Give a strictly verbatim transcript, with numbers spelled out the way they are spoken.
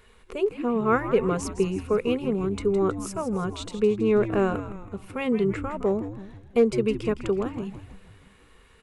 Think how hard it must be for anyone to want so much to be near a, a friend in trouble and to be kept away.